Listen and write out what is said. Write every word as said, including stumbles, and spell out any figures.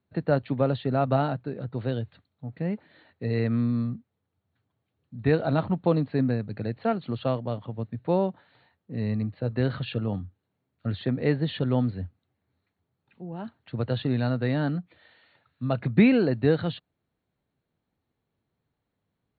את התשובה לשאלה הבאה, את, את עוברת, אוקיי? דר, אנחנו פה נמצאים בגלי צה"ל, שלושה ארבעה רחובות מפה, נמצא דרך השלום. על שם איזה שלום זה? וואה. תשובתה של אילנה דיין, מקביל לדרך השלום,